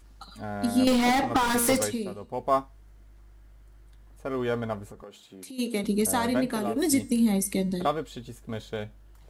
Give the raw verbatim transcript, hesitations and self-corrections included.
ये है पाँच से छः। पोपा celujemy na wysokości. ठीक है ठीक है, सारी निकालो ना जितनी है इसके अंदर. Prawy przycisk myszy,